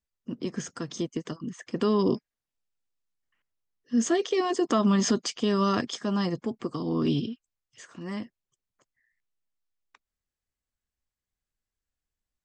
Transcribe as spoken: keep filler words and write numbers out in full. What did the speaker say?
いくつか聞いてたんですけど、最近はちょっとあんまりそっち系は聞かないでポップが多いですかね。